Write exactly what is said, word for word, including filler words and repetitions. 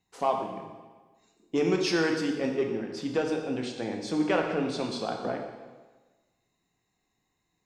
Probably you. Immaturity and ignorance. He doesn't understand. So we got to cut him some slack, right?